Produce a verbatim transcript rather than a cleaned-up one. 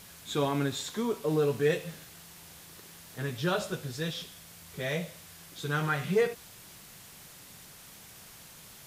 So I'm going to scoot a little bit and adjust the position, okay? So now my hip